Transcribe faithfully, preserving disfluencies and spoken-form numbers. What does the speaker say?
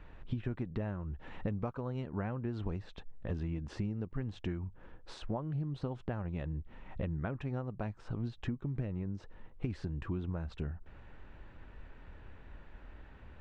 He took it down, and buckling it round his waist, as he had seen the prince do, swung himself down again, and mounting on the backs of his two companions, hastened to his master.